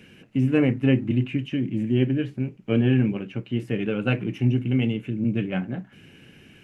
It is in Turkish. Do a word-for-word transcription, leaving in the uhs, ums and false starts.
İzlemeyip direkt bir iki üçü izleyebilirsin. Öneririm bu arada. Çok iyi seridir. Özellikle üçüncü film en iyi filmdir yani.